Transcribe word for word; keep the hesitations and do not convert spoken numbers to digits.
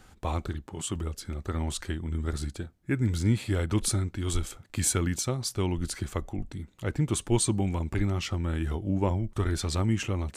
pátri pôsobiaci na Trnavskej univerzite. Jedným z nich je aj docent Jozef Kyselica z Teologickej fakulty. Aj týmto spôsobom vám prinášame jeho úvahu, ktorej sa zamýšľa nad